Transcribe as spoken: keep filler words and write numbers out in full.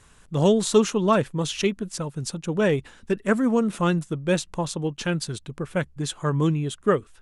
The whole social life must shape itself in such a way that everyone finds the best possible chances to perfect this harmonious growth.